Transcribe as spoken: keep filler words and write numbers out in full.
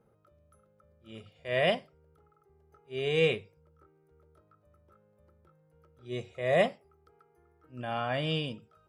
ये है eight, ये है nine,